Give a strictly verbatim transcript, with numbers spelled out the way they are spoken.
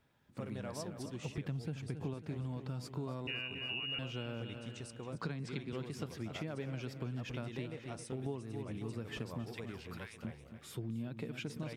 Opýtam sa špekulatívnu otázku, ale že ukrajinskí piloti sa cvičia a vieme, že Spojené štáty povolili vývoz ef šestnásť. Sú nejaké ef šestnásť